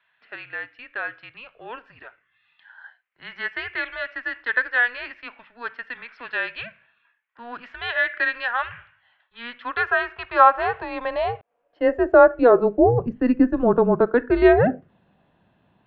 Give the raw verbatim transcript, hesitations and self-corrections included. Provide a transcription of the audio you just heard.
हरी इलायची, दालचीनी और जीरा। ये जैसे ही तेल में अच्छे से चटक जाएंगे, इसकी खुशबू अच्छे से मिक्स हो जाएगी, तो इसमें ऐड करेंगे हम, ये छोटे साइज की प्याज है, तो ये मैंने छः से सात प्याजों को इस तरीके से मोटा मोटा कट कर लिया है।